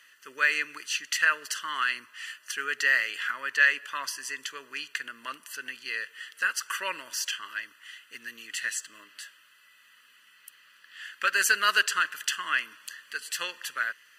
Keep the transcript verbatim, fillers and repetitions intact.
The way in which you tell time through a day, how a day passes into a week and a month and a year. That's chronos time in the New Testament. But there's another type of time that's talked about.